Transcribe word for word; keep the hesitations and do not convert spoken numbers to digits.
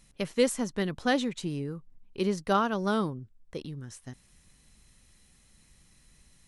If this has been a pleasure to you, it is God alone that you must thank.